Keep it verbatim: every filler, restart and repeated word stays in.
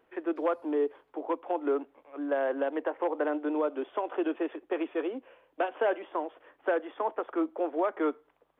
fait de droite, mais pour reprendre le, la, la métaphore d'Alain Benoît de centre et de périphérie, ben, ça a du sens. Ça a du sens parce que qu'on voit que